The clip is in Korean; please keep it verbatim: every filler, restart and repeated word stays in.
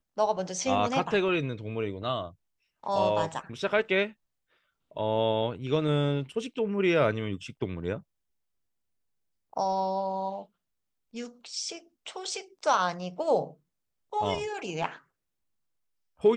너가 먼저 아, 질문해봐. 카테고리 있는 동물이구나. 어, 어, 맞아. 그럼 시작할게. 어, 이거는 초식 동물이야? 아니면 육식 동물이야? 어, 육식, 초식도 아니고, 어, 포유류야.